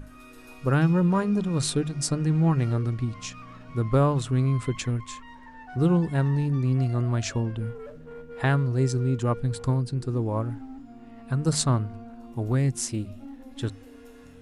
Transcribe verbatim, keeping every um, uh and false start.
But I am reminded of a certain Sunday morning on the beach, the bells ringing for church, little Emily leaning on my shoulder, Ham lazily dropping stones into the water, and the sun, away at sea, just